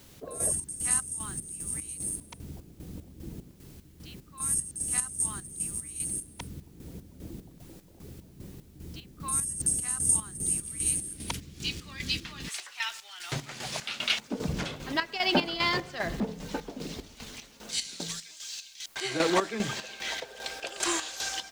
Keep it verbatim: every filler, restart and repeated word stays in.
Cap one, do you read? Deep core, this is Cap one, do you read? Deep core, this is Cap one, do you read? Deep core, deep core, this is Cap one, over. I'm not getting any answer. Is that working?